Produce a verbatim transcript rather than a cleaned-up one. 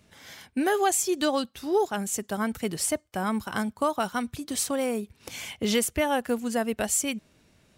Me voici de retour en cette rentrée de septembre encore remplie de soleil. J'espère que vous avez passé